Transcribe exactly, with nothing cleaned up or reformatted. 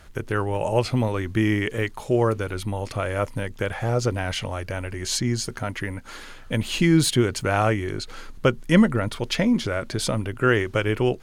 that there will ultimately be a core that is multi-ethnic, that has a national identity, sees the country and, and hews to its values. But immigrants will change that to some degree, but it will